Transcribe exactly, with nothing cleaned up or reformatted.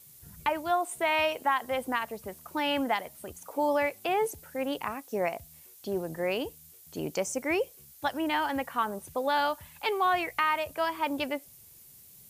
I will say that this mattress's claim that it sleeps cooler is pretty accurate. Do you agree? Do you disagree? Let me know in the comments below. And while you're at it, go ahead and give this